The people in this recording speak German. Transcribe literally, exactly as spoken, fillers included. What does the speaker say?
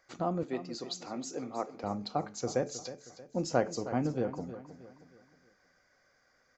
Aufnahme wird die Substanz im Magen-Darm-Trakt zersetzt und zeigt so keine Wirkung.